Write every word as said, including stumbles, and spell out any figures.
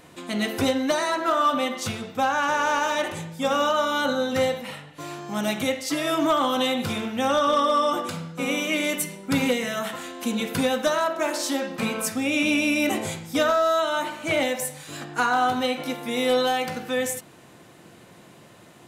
And if in that moment you bite your lip, when I get you on and you know it's real, can you feel the pressure between your hips? I'll make you feel like the first